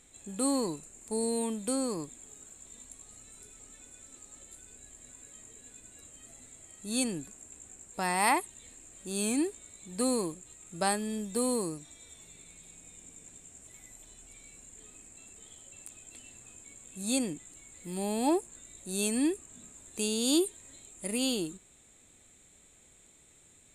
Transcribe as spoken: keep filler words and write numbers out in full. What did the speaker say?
To பூண்டு. இந்த் ப இந்து பந்து. இன் மு இன் தி ரி